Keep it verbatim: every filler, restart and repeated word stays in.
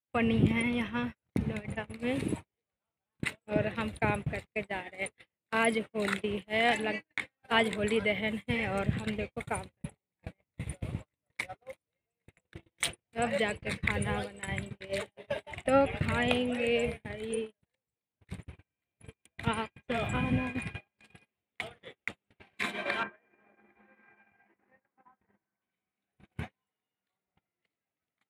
Company है यहाँ नोएडा में और हम काम करके जा रहे हैं। आज होली है, अलग आज होली दहन है और हम देखो काम करके अब जाके खाना बनाएंगे तो खाएंगे भाई। आप तो खाना